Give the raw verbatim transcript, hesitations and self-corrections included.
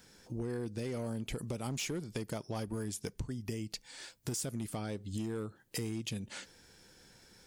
where they are in ter- but I'm sure that they've got libraries that predate the seventy-five year age. And